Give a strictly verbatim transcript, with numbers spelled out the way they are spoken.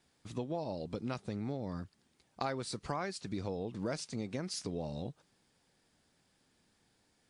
of the wall, but nothing more. I was surprised to behold, resting against the wall,